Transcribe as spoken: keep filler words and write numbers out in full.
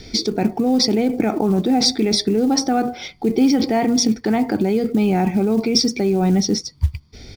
tuberkuloos ja leepra olnud ühest küljest küll õõvastavad, kuid teisalt äärmiselt kõnekad leiud meie arheoloogilisest leiuainesest.